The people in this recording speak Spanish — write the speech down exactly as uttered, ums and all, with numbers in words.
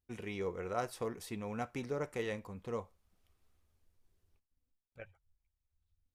el río, ¿verdad? Solo, sino una píldora que ella encontró.